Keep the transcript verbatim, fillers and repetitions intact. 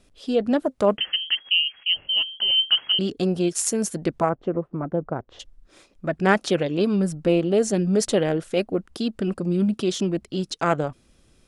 He had never thought he engaged since the departure of Mother Gutch. But naturally, Miss Bayliss and Mister Elphick would keep in communication with each other.